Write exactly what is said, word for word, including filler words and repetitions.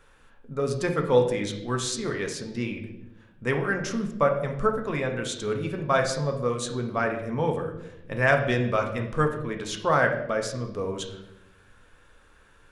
Those difficulties were serious indeed. They were in truth but imperfectly understood even by some of those who invited him over, and have been but imperfectly described by some of those